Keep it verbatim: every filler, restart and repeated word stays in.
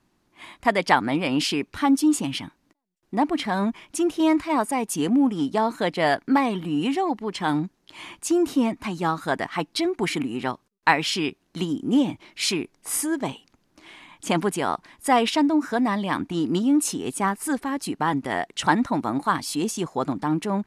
他的掌门人是潘军先生。难不成今天他要在节目里吆喝着卖驴肉不成？今天他吆喝的还真不是驴肉，而是理念，是思维。前不久，在山东、河南两地民营企业家自发举办的传统文化学习活动当中，